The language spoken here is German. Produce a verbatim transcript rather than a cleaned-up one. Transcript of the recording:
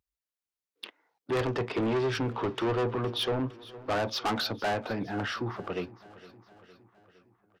Während der chinesischen Kulturrevolution war er Zwangsarbeiter in einer Schuhfabrik.